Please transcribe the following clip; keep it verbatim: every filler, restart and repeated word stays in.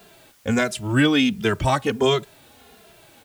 And that's really their pocketbook.